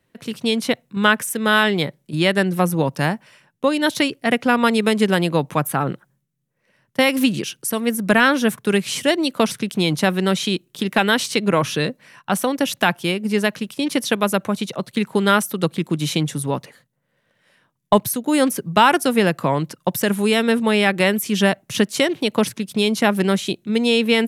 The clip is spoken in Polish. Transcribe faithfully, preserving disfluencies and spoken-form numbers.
kliknięcie maksymalnie jeden do dwóch złotych, bo inaczej reklama nie będzie dla niego opłacalna. Tak jak widzisz, są więc branże, w których średni koszt kliknięcia wynosi kilkanaście groszy, a są też takie, gdzie za kliknięcie trzeba zapłacić od kilkunastu do kilkudziesięciu złotych. Obsługując bardzo wiele kont, obserwujemy w mojej agencji, że przeciętnie koszt kliknięcia wynosi mniej więcej